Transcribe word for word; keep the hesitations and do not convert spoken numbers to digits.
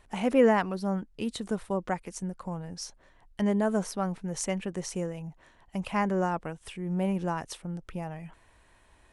A heavy lamp was on each of the four brackets in the corners, and another swung from the centre of the ceiling and candelabra threw many lights from the piano.